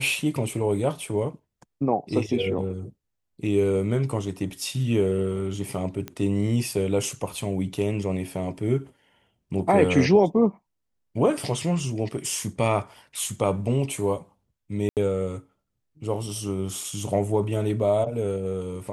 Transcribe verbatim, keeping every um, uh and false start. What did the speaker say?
chier quand tu le regardes, tu vois. Non, ça Et, c'est sûr. euh, et euh, même quand j'étais petit, euh, j'ai fait un peu de tennis. Là, je suis parti en week-end, j'en ai fait un peu. Donc, Ah, et tu euh, joues un peu? ouais, franchement, je joue un peu. Je suis pas, je suis pas bon, tu vois. Mais, euh, genre, je, je renvoie bien les balles. euh,